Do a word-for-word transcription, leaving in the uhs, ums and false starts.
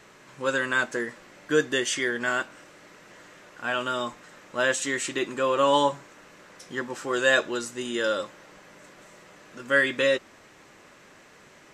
whether or not they're good this year or not. I don't know. Last year she didn't go at all. Year before that was the uh, the very bad.